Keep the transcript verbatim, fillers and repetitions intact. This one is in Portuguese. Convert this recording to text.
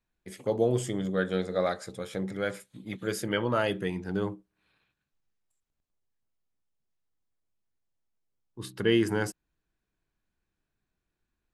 E ficou bom os filmes do Guardiões da Galáxia. Tô achando que ele vai ir por esse mesmo naipe aí, entendeu? Os três, né?